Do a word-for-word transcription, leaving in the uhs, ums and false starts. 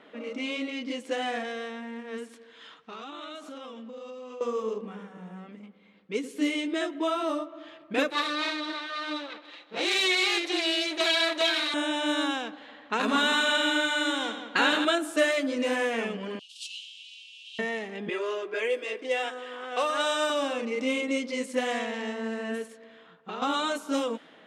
Dili Jesus, awesome bo mami, missy me wo me wo, iti gaga, ama ama senyine, me wo bury me bia, oh dili Jesus, awesome.